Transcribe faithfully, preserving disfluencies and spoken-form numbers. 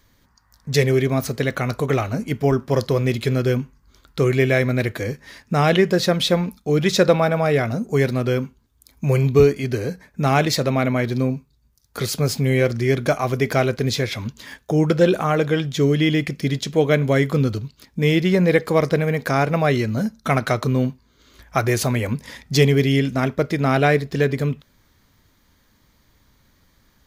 ജനുവരി മാസത്തിലെ കണക്കുകളാണ് ഇപ്പോൾ പുറത്തു വന്നിരിക്കുന്നത്. തൊഴിലില്ലായ്മ നിരക്ക് നാല് ദശാംശം ഒരു ശതമാനമായാണ് ഉയർന്നത്. മുൻപ് ഇത് നാല് ശതമാനമായിരുന്നു. ക്രിസ്മസ് ന്യൂ ഇയർ ദീർഘ അവധിക്കാലത്തിന് ശേഷം കൂടുതൽ ആളുകൾ ജോലിയിലേക്ക് തിരിച്ചു പോകാൻ വൈകുന്നതും നേരിയ നിരക്ക് വർധനവിന് കാരണമായി എന്ന് കണക്കാക്കുന്നു. അതേസമയം ജനുവരിയിൽ നാൽപ്പത്തി നാലായിരത്തിലധികം